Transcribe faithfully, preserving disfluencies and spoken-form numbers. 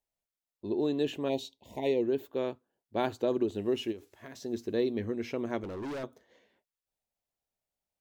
L'ui nishmas Chaya Rivka Bas David, whose anniversary of passing is today. May her neshama have an aliyah.